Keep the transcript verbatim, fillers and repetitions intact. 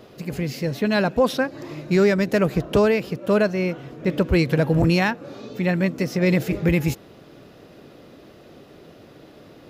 Así que felicitaciones a la POSA y obviamente a los gestores, gestoras de, de estos proyectos. La comunidad finalmente se beneficia.